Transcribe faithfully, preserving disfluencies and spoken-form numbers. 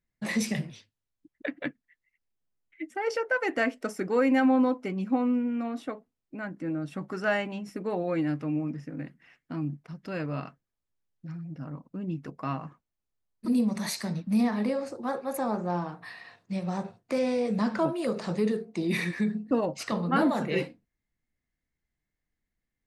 確かに。最初食べた人すごいなものって日本の食、なんていうの、食材にすごい多いなと思うんですよね。うん、例えば、なんだろう、ウニとか。ウニも確かにね、あれをわ、わざわざ、ね、割って中そう、身を食べるっていうしかも生で。